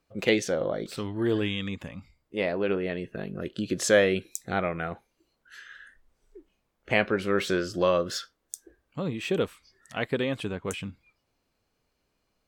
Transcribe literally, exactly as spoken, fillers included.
queso. Like, so really anything. Yeah, literally anything. Like, you could say, I don't know, Pampers versus Love's. Oh, you should have. I could answer that question.